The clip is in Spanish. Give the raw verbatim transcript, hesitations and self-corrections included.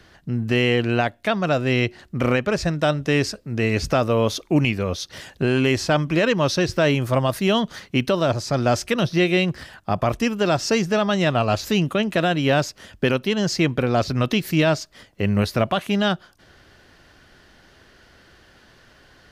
de la Cámara de Representantes de Estados Unidos. Les ampliaremos esta información y todas las que nos lleguen a partir de las seis de la mañana a las cinco en Canarias, pero tienen siempre las noticias en nuestra página